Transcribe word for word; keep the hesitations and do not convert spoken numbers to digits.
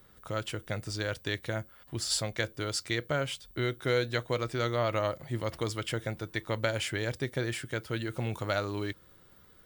csökkent az értéke húsz-huszonkettőhöz képest. Ők gyakorlatilag arra hivatkozva csökkentették a belső értékelésüket, hogy ők a munkavállalóik